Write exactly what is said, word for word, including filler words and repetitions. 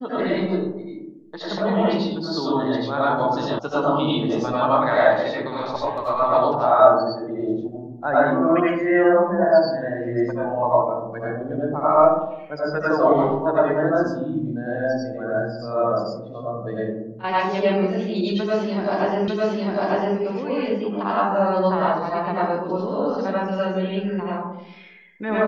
Não, e, e acho que é muito isso, né? Tipo, ah, bom, você, você tá no Rio, você vai numa praia, chega com o pessoal tá tá lotado, não sei o quê, tipo, aí realmente é um resto, né? E aí você vai colocar uma coisa movimentada, mas o pessoal hoje cada vez mais livre, né? Assim, mais uh, sentindo bem. Aqui é muito assim, e tipo assim, às vezes, tipo assim, às vezes eu fui, assim, tava lotado, sabe? Tava gostoso, você vai fazer os amigos e tal. Meu,